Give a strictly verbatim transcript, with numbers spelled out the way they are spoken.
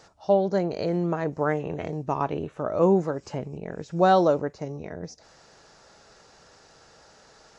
holding in my brain and body for over ten years, well over ten years.